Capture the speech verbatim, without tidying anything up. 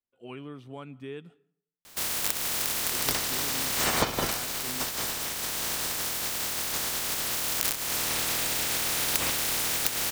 Oilers one did.